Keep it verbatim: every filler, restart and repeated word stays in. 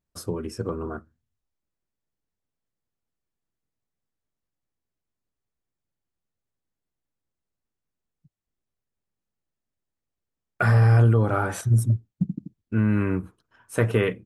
soli, secondo me. Eh, allora, senza- Mm, sai che